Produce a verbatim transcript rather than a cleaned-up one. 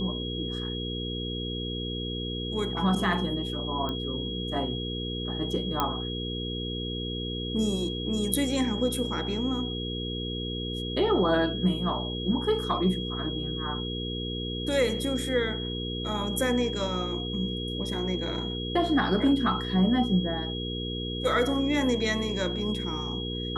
御寒。我然后夏天的时候就再把它剪掉了。你你最近还会去滑冰吗？哎，我没有，我们可以考虑去滑个冰啊。对，就是呃，在那个，嗯，我想那个，但是哪个冰场开呢？现在就儿童医院那边那个冰场。